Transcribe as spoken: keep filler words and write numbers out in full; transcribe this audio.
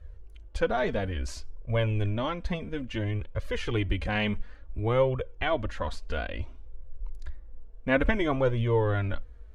Today, that is, when the nineteenth of June officially became World Albatross Day. Now, depending on whether you're an